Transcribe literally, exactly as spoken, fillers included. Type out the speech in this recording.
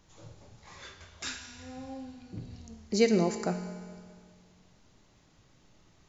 зерновка